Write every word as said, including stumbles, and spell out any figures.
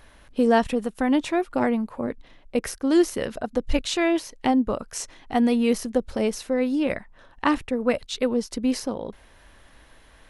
He left her the furniture of Gardencourt, exclusive of the pictures and books and the use of the place for a year, after which it was to be sold.